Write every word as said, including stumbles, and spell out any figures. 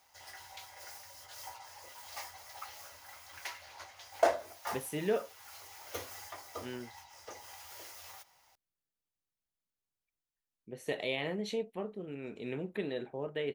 بس له مم. بس يعني انا شايف برضو ان إن ممكن الحوار ده